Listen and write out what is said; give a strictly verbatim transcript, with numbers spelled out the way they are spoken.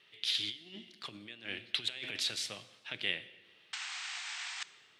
긴 겉면을 두 장에 걸쳐서 하게